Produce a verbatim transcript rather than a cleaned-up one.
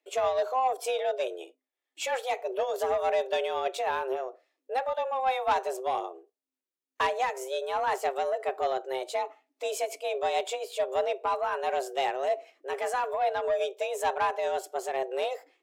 Що лихого в цій людині? Що ж як дух заговорив до нього, чи ангел? Не будемо воювати з Богом. А як здійнялася велика колотнеча, Тисяцький, боячись, щоб вони Павла не роздерли, наказав воїнам увійти, забрати його спосеред них